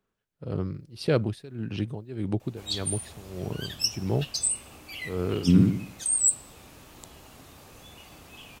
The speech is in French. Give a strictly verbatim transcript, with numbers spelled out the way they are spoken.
Euh, ici à Bruxelles, j'ai grandi avec beaucoup d'amis à moi qui sont euh, musulmans. Euh, mmh.